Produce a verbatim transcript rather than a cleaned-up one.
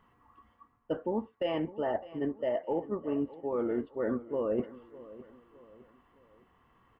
The full span flaps meant that over-wing spoilers were employed.